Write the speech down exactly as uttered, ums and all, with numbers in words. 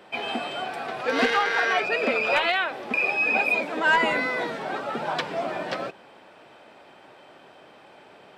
Wir müssen uns dann halt hinlegen. Ja, ja. Das ist gemein.